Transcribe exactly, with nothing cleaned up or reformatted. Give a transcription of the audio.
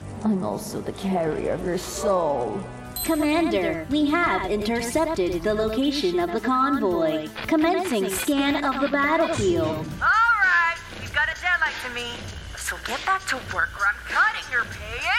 I'm also the carrier of your soul. Commander, we have intercepted the location of the convoy. Commencing scan of the battlefield. All right, you've got a deadline to meet, so get back to work or I'm cutting your pay